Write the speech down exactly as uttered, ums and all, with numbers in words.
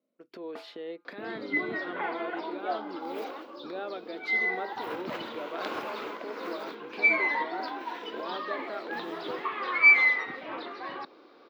Ebitookye kandi amababi gabyo gaaba gakiri mato nigabaasa kukorwa nk'emboga wagata omu